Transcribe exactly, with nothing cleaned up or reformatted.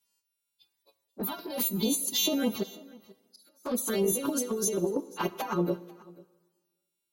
vingt-neuf bis chemin Clerc, soixante-cinq zéro zéro zéro à Tarbes.